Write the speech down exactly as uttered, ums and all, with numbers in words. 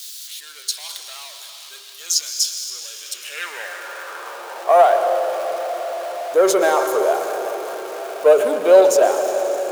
here to talk about that isn't related to payroll. All right, there's an app for that. But who builds apps?